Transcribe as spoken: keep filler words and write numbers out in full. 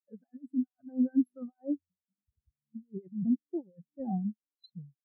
Ist alles in Ordnung sonst soweit? Nee, ganz gut, ja. Schön.